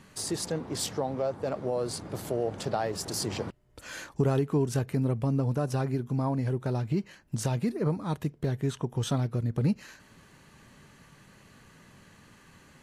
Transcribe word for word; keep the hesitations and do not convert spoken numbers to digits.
The system is stronger than it was before today's decision. उरालीको ऊर्जा केन्द्र बन्द हुँदा जागिर गुमाउनेहरूका लागि जागिर एवं आर्थिक प्याकेजको घोषणा गर्ने पनि